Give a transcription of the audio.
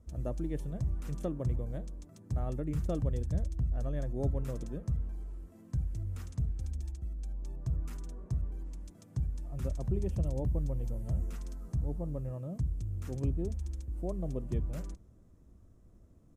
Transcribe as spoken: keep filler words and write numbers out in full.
அந்த அப்ளிகேஷனை இன்ஸ்டால் பண்ணிக்கோங்க. நான் ஆல்ரெடி இன்ஸ்டால் பண்ணியிருக்கேன், அதனால் எனக்கு ஓப்பன் வருது. அந்த அப்ளிகேஷனை ஓப்பன் பண்ணிக்கோங்க. ஓப்பன் பண்ணினோன்னே உங்களுக்கு ஃபோன் நம்பர் கேட்கும்.